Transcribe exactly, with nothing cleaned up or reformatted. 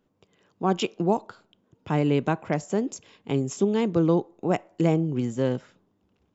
Wajek Walk Paya Lebar Crescent and Sungei Buloh Wetland Reserve